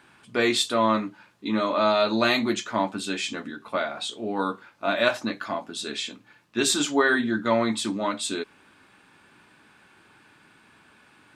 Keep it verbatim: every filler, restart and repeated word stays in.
based on, you know, uh, language composition of your class or uh, ethnic composition. This is where you're going to want to